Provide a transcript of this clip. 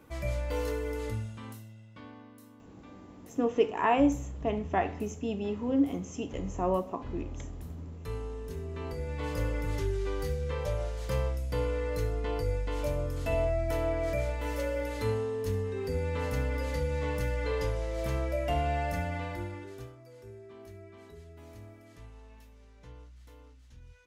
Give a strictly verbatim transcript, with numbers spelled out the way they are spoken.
snowflake ice, pan-fried crispy bee hoon, and sweet and sour pork ribs.